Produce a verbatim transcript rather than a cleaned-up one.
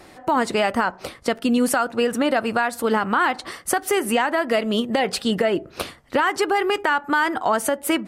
पहुंच गया था, जबकि न्यू साउथ वेल्स में रविवार सोलह मार्च सबसे ज्यादा गर्मी दर्ज की गई। राज्य भर में तापमान औसत से